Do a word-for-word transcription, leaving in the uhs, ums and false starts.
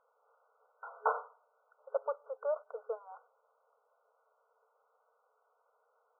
Запусти тест, Женя.